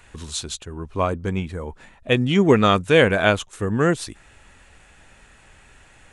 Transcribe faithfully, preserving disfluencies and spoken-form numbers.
"Little sister," replied Benito, "and you were not there to ask for mercy."